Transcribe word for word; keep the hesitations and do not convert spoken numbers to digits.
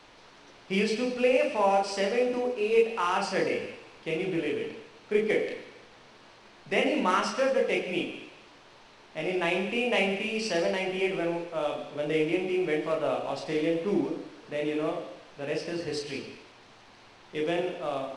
He used to play for seven to eight hours a day. Can you believe it? Cricket. Then he mastered the technique. And in nineteen ninety-seven ninety-eight, when, uh, when the Indian team went for the Australian tour, then you know, the rest is history. Even uh,